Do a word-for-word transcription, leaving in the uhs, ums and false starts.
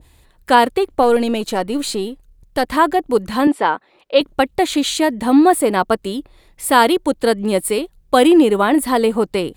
कार्तिक पौर्णिमेच्या दिवशी, तथागत बुद्धांचा एक पट्टशिष्य धम्म सेनापती सारिपुत्रज्ञचे परिनिर्वाण झाले होते.